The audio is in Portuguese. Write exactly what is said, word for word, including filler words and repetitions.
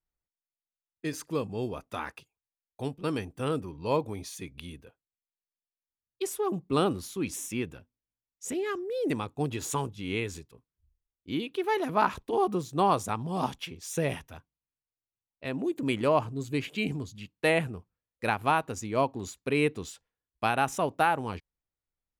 exclamou o ataque, complementando logo em seguida. Isso é um plano suicida, sem a mínima condição de êxito, e que vai levar todos nós à morte certa. É muito melhor nos vestirmos de terno, gravatas e óculos pretos para assaltar uma